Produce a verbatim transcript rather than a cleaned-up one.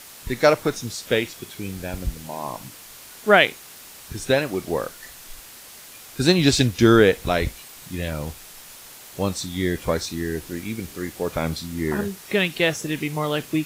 They got to put some space between them and the mom. Right. Because then it would work. Because then you just endure it, like, you know, once a year, twice a year, three, even three, four times a year. I'm going to guess that it'd be more like week